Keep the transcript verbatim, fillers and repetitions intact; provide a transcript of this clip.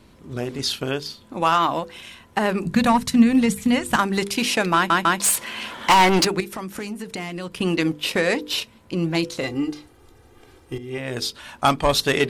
Ladies first. Wow. Um, good afternoon, listeners. I'm Letitia Mikes, and we're from Friends of Daniel Kingdom Church in Maitland. Yes. I'm Pastor Ed